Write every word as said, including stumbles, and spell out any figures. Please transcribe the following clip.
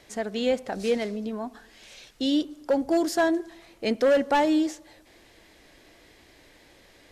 Ser diez también el mínimo, y concursan en todo el país